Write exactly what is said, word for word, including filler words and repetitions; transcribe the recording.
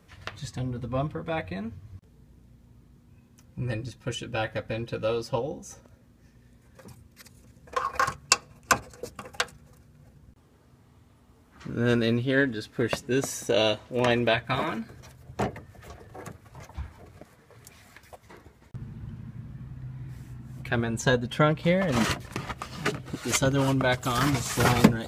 just under the bumper back in. And then just push it back up into those holes. And then in here, just push this uh, line back on. Come inside the trunk here and put this other one back on, this line right